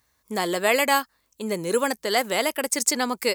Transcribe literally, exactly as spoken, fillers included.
நல்ல வேளைடா, இந்த நிறுவனத்துல வேலை கிடைச்சிருச்சு நமக்கு.